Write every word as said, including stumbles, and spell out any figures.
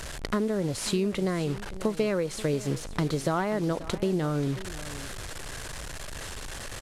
under an assumed name for various reasons and desire not to be known.